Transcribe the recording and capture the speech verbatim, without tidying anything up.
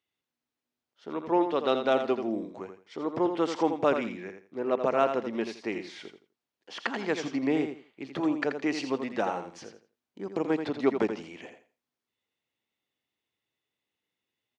Sono pronto ad andare dovunque, sono pronto a scomparire nella parata di me stesso. Scaglia su di me il tuo incantesimo di danza. Io prometto di obbedire.